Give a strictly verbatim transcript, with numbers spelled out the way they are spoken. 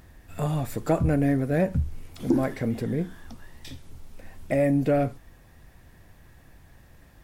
Oh, I've forgotten the name of that. It might come to me. And uh,